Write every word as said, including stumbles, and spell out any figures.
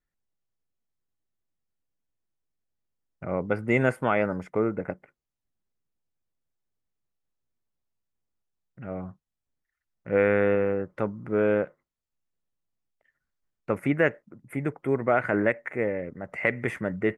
اه بس دي ناس معينة مش كل الدكاترة. اه. آه، طب طب في ده في دكتور بقى خلاك آه، ما تحبش مادته